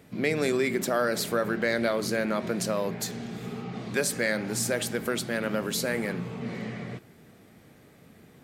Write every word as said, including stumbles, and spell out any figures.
Mainly lead guitarist for every band I was in up until t- this band. This is actually the first band I've ever sang in.